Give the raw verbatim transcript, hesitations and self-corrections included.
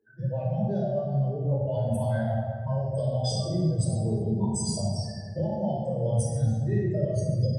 Ja varmaan vielä tällainen uropainivaa ja aloittaa maksaa yhdessä huippumatsista. Lomauttelu on sinänsä riittävä syntö